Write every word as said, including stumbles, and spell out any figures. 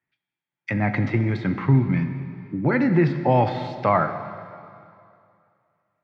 and that continuous improvement, where did this all start?